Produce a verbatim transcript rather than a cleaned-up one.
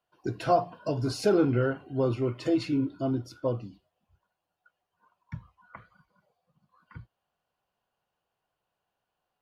The top of the cylinder was rotating on its body.